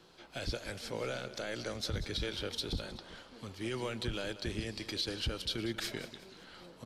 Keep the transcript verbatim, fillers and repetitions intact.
Also ein voller Teil unserer Gesellschaft zu sein. Und wir wollen die Leute hier in die Gesellschaft zurückführen.